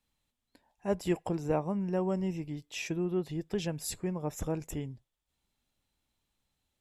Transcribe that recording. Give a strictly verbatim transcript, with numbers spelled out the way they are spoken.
Ad d-yeqqel daɣen lawan ideg yettecrurud yiṭij am tsekwin ɣef tɣaltin.